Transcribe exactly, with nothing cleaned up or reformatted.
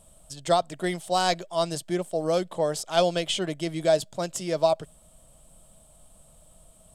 to drop the green flag on this beautiful road course, I will make sure to give you guys plenty of opportunity